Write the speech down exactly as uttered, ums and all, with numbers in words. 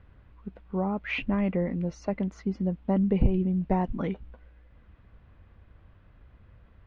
with Rob Schneider in the second season of Men Behaving Badly.